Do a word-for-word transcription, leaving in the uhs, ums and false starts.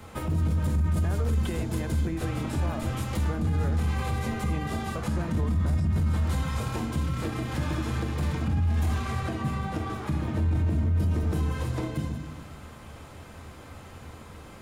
Adam gave me a pleasing massage when we were in a triangle fest.